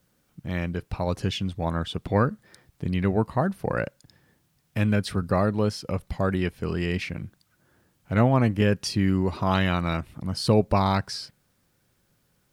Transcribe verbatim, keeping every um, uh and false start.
And if politicians want our support, they need to work hard for it. And that's regardless of party affiliation. I don't want to get too high on a on a soapbox